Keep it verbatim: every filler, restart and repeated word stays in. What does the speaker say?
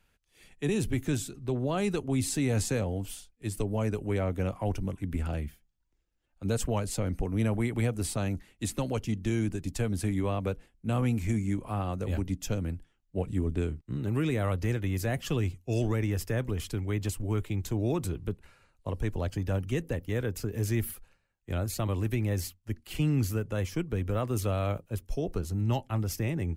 It is, because the way that we see ourselves is the way that we are going to ultimately behave. And that's why it's so important. You know, we, we have the saying, it's not what you do that determines who you are, but knowing who you are that yeah. will determine what you will do. And really our identity is actually already established and we're just working towards it. But a lot of people actually don't get that yet. It's as if, you know, some are living as the kings that they should be, but others are as paupers and not understanding